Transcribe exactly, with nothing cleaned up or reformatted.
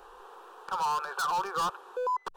Come on, is that all you got?